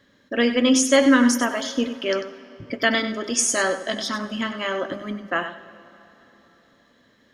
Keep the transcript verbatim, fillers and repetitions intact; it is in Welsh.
Roedd yn eistedd mewn ystafell hirgul, gyda'n enfod isel yn Llanfihangel yng Ngwynfa.